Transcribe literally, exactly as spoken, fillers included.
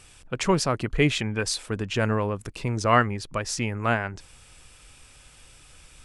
A choice occupation this for the general of the king's armies by sea and land.